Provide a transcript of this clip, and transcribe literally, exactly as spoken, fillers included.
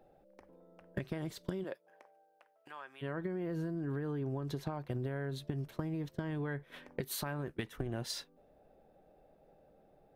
I can't explain it. No, I mean, Origami isn't really one to talk, and there's been plenty of time where it's silent between us.